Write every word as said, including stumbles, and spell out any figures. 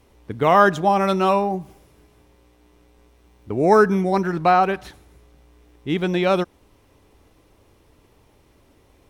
The guards wanted to know. The warden wondered about it. Even the other